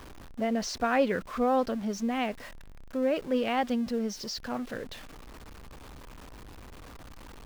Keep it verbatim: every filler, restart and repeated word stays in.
Then a spider crawled on his neck, greatly adding to his discomfort.